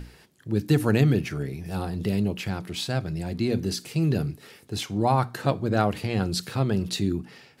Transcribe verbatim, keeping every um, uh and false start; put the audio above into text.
with different imagery uh, in Daniel chapter seven. The idea of this kingdom, this rock cut without hands coming to